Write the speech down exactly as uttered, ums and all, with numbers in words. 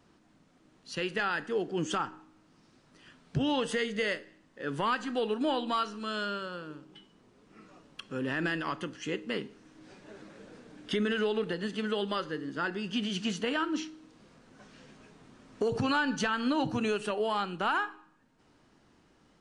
secde ayeti okunsa bu secde e, vacip olur mu olmaz mı? Öyle hemen atıp şey etmeyin. Kiminiz olur dediniz, kiminiz olmaz dediniz. Halbuki iki, ikisi de yanlış. Okunan canlı okunuyorsa o anda